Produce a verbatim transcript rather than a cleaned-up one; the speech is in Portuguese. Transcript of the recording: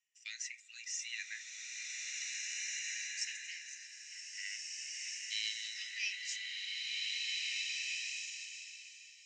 infância influencia, né? Com certeza. É, totalmente.